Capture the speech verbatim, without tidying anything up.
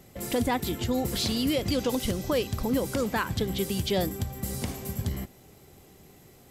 专家指出，十一月六中全会恐有更大政治地震。